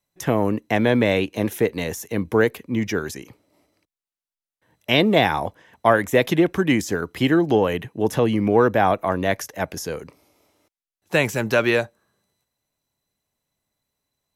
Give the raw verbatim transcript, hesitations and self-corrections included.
Tone M M A and Fitness in Brick, New Jersey. And now, our executive producer, Peter Lloyd, will tell you more about our next episode. Thanks, M W.